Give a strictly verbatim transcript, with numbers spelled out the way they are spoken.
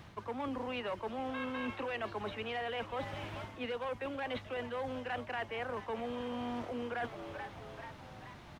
Como un ruido, como un trueno, como si viniera de lejos, y de golpe un gran estruendo, un gran cráter, como un, un gran...